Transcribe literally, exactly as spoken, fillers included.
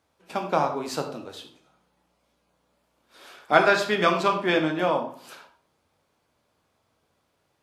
평가하고 있었던 것입니다. 알다시피 명성교회는요,